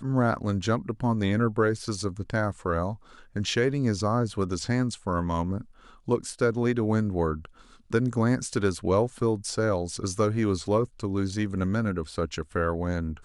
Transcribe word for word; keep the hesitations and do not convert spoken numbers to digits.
Rattlin jumped upon the inner braces of the taffrail, and shading his eyes with his hands for a moment, looked steadily to windward, then glanced at his well-filled sails as though he was loath to lose even a minute of such a fair wind.